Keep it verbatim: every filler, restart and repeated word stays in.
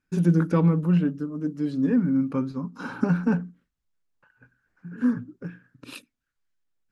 C'était Docteur Mabou, je vais te demander de deviner, mais même pas besoin.